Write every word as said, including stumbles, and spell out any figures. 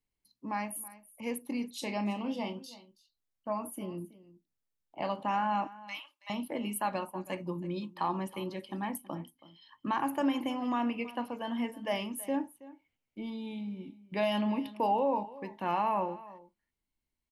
mais restrito, chega menos gente. Então, assim, ela tá bem, bem feliz, sabe? Ela consegue dormir e tal, mas tem dia que é mais punk. Mas também tem uma amiga que tá fazendo residência e ganhando muito pouco e tal.